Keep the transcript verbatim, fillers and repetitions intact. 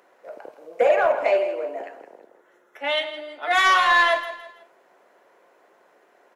They don't pay you enough. Congrats!